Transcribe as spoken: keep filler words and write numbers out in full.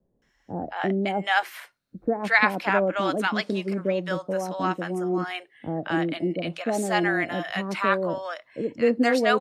uh, uh, enough, enough draft, draft capital. capital. It's not like, like you can rebuild this whole offensive line, line uh, and, and, and get a center and a, a tackle. It, there's, there's no, no